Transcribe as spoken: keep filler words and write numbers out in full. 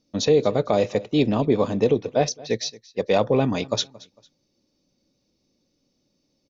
on seega väga efektiivne abivahend elude päästmiseks ja peab olema igas kohas.